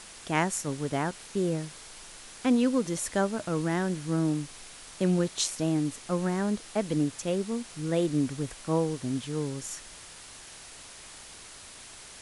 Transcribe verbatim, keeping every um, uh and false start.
Castle Without Fear, and you will discover a round room in which stands a round ebony table laden with gold and jewels.